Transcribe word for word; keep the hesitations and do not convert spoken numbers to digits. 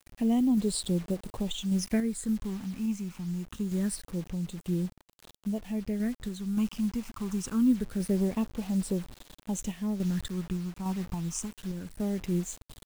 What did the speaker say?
Helene understood that the question was very simple and easy from the ecclesiastical point of view, and that her directors were making difficulties only because they were apprehensive as to how the matter would be regarded by the secular authorities,